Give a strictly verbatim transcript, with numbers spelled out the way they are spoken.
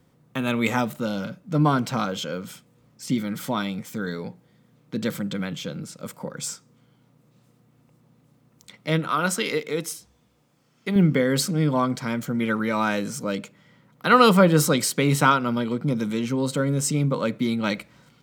And then we have the, the montage of Steven flying through the different dimensions, of course. And honestly, it, it's an embarrassingly long time for me to realize, like, I don't know if I just, like, space out and I'm, like, looking at the visuals during the scene, but, like, being, like,